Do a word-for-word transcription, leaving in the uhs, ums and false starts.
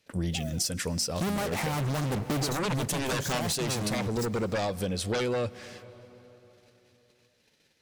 region in Central and South America. You might have one of the biggest... So we're going to continue that conversation, talk a little bit about Venezuela.